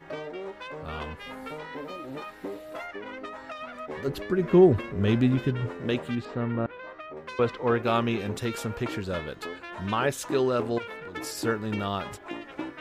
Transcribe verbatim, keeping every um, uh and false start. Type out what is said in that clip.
Um, that's pretty cool. Maybe you could make you some uh, Quest origami and take some pictures of it. My skill level would certainly not